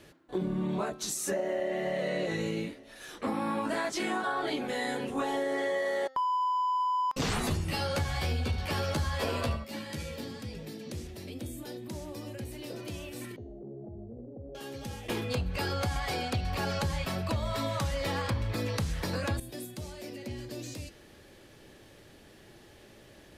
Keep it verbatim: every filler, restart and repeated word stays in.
Mm, what you say? Mm, that you only meant well. Николай, Николай, Николай, я не смогу разлюбить. Николай, Николай, Коля, раз ты спой для души.